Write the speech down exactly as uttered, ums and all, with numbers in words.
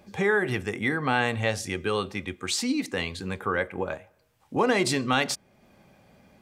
Imperative that your mind has the ability to perceive things in the correct way. One agent might